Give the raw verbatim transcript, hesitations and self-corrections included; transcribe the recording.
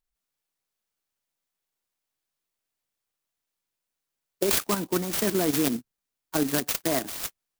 És quan connectes la gent, els experts.